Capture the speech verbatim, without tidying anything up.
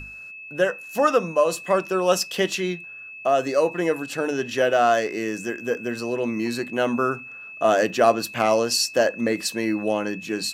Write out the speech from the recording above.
they're for the most part they're less kitschy. Uh, the opening of Return of the Jedi is there. There's a little music number uh, at Jabba's palace that makes me want to just